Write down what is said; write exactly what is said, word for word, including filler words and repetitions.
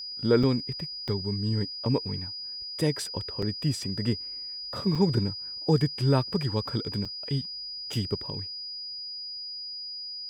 ꯂꯂꯣꯟ-ꯏꯇꯤꯛ ꯇꯧꯕ ꯃꯤꯑꯣꯏ ꯑꯃ ꯑꯣꯏꯅ, ꯇꯦꯛꯁ ꯑꯣꯊꯣꯔꯤꯇꯤꯁꯤꯡꯗꯒꯤ ꯈꯪꯍꯧꯗꯅ ꯑꯣꯗꯤꯠ ꯂꯥꯛꯄꯒꯤ ꯋꯥꯈꯜ ꯑꯗꯨꯅ ꯑꯩ ꯀꯤꯕ ꯐꯥꯎꯏ꯫